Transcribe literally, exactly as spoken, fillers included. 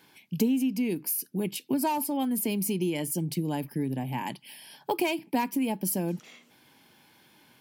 Daisy Dukes, which was also on the same C D as some Two Live Crew that I had. Okay, back to the episode.